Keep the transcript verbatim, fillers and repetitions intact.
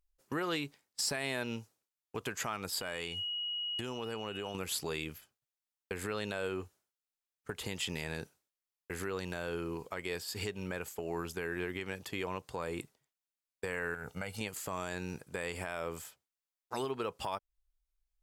really saying what they're trying to say, doing what they want to do on their sleeve. There's really no pretension in it. There's really no, I guess, hidden metaphors. They're they're giving it to you on a plate. They're making it fun. They have a little bit of pop